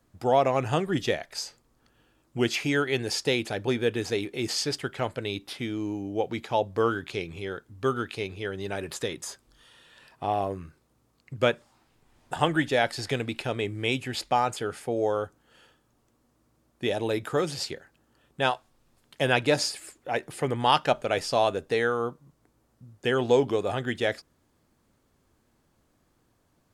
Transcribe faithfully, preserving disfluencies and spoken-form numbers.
brought on Hungry Jack's, which here in the States, I believe that is a, a sister company to what we call Burger King here, Burger King here in the United States. Um, but Hungry Jack's is going to become a major sponsor for the Adelaide Crows this year. Now, and I guess I, from the mock-up that I saw, that their their logo, the Hungry Jack's,